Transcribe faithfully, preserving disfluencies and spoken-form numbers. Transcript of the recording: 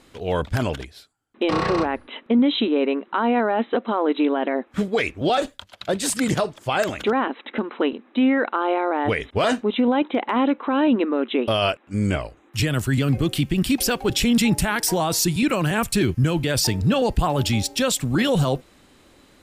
or penalties. Incorrect. Initiating I R S apology letter. Wait, what? I just need help filing. Draft complete. Dear I R S. Wait, what? Would you like to add a crying emoji? Uh, no. Jennifer Young Bookkeeping keeps up with changing tax laws so you don't have to. No guessing, no apologies, just real help